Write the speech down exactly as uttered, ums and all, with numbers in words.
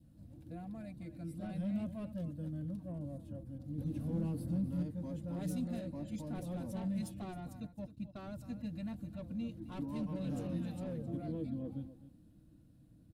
Դրա համար եկեք ընդլայնենք։ Հնապատենք դնելու պարոն վարչապետ, մի քիչ խորացնենք։ Այսինքն ճիշտ հասկացա, այս տարածքը կողքի տարածքը կգնա կկպնի արդեն գոյություն ունեցող։